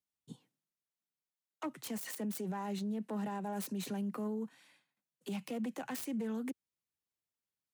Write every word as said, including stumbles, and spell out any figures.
Občas jsem si vážně pohrávala s myšlenkou, jaké by to asi bylo,